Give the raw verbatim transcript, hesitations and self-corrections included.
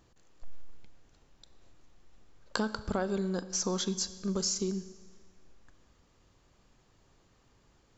как правильно сложить бассейн